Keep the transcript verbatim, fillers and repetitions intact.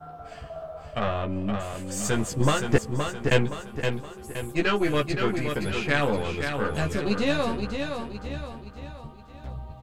Um, um, since Monday, Monday, and, and, and you know we love to go deep in the shallow on this program. That's what we do. We do. We do. We do.